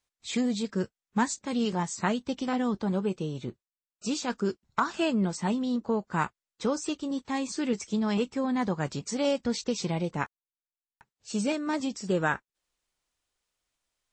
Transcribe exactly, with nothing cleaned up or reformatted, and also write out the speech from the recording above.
習熟、マスタリーが最適だろうと述べている。磁石、アヘンの催眠効果、潮汐に対する月の影響などが実例として知られた。自然魔術では、